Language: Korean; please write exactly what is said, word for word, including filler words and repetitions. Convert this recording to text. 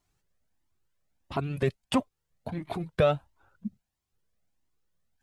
반대쪽 쿵쿵 따.